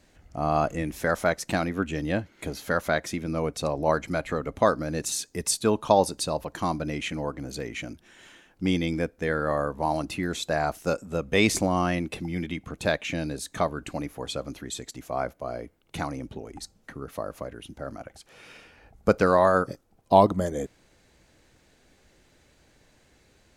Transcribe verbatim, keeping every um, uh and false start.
uh, in Fairfax County, Virginia, because Fairfax, even though it's a large metro department, it's it still calls itself a combination organization, meaning that there are volunteer staff. The, the baseline community protection is covered twenty-four seven, three sixty-five by county employees, career firefighters, and paramedics. But there are... Augmented.